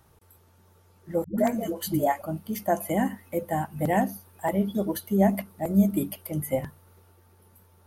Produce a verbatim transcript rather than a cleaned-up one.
Lurralde guztiak konkistatzea eta, beraz, arerio guztiak gainetik kentzea.